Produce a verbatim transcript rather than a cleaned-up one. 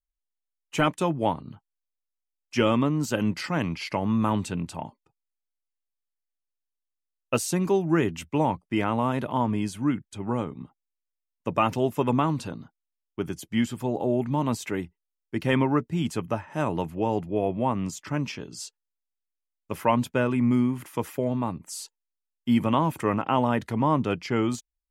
Chapter one. Germans entrenched on mountaintop. A single ridge blocked the Allied army's route to Rome. The battle for the mountain, with its beautiful old monastery, became a repeat of the hell of World War One's trenches. The front barely moved for four months, even after an Allied commander chose